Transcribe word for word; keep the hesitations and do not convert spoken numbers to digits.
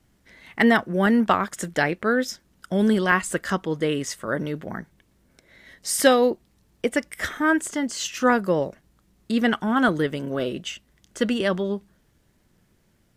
And that one box of diapers only lasts a couple days for a newborn. So it's a constant struggle, even on a living wage, to be able